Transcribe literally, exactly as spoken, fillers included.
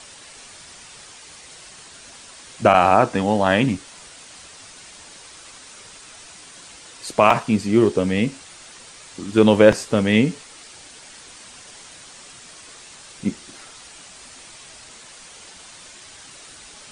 Dá, tem online. Sparking Zero também. Xenoverse também. E...